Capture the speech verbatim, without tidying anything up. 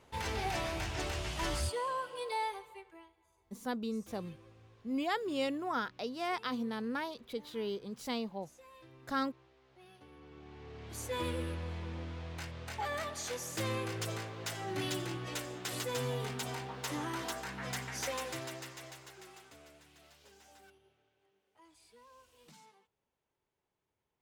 Sabintam Nua mienu a eye ahenanan twetwere nkyɛn ho kan